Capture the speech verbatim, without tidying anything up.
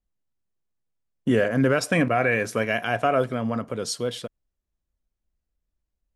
Yeah, and the best thing about it is like I, I thought I was gonna want to put a Switch